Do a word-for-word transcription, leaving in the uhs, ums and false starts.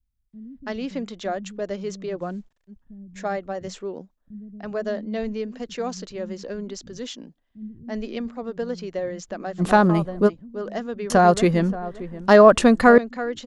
I leave him to judge whether his be a one tried by this rule, and whether, knowing the impetuosity of his own disposition, and the improbability there is that my family will, will ever be reconciled to him, I ought to encourage